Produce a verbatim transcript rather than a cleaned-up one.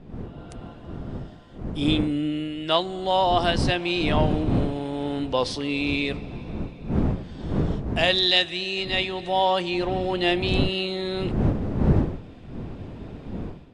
إن الله سميع بصير. الذين يظاهرون منكم